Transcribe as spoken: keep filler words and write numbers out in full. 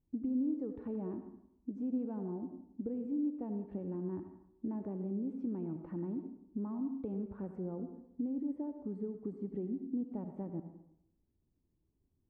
बिनि जौथाया जिरिबामाव ब्रैजि मिटारनिफ्राय लाना नागालेन्डनि सिमायाव थानाय माउन्ट टेम्प हाजोआव नैरोजा गुजौ गुजिब्रै मिटार जागोन।